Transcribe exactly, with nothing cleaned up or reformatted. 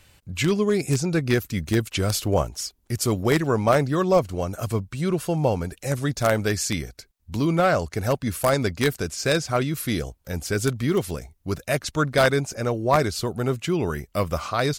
Jewelry isn't a gift you give just once. It's a way to remind your loved one of a beautiful moment every time they see it. Blue Nile can help you find the gift that says how you feel and says it beautifully, with expert guidance and a wide assortment of jewelry of the highest